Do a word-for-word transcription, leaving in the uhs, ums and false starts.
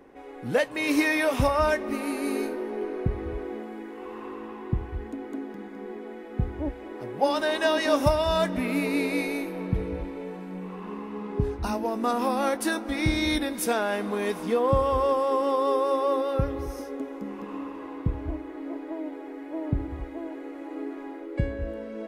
Let me hear your heartbeat. I wanna know your heartbeat. I want my heart to beat in time with yours.